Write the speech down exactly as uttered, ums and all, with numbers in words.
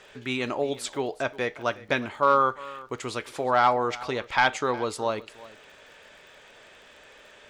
be an old school epic like Ben-Hur, which was like four hours. Cleopatra was like